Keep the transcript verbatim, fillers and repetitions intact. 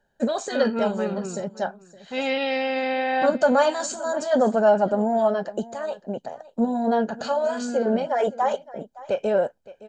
過ごせるってうんうん思います、めっちゃ。うん。へえ。ほんとマイナス何十度とかだかともうなんか痛いみたいな。もうなんか顔出してる目が痛いっていう